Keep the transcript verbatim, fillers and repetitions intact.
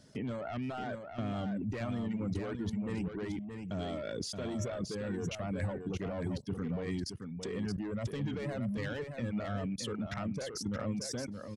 You know, I'm not, you know, I'm um, not downing anyone's work. There's many great, many great uh, studies uh, out there that are trying to help look at all these different ways to interview. And I think that they have merit in um, certain contexts in their own sense.